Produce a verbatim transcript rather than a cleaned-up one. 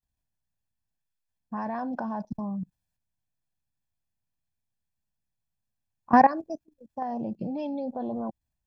आराम कहा था। आराम कैसे मिलता है लेकिन, नहीं नहीं, पहले मैं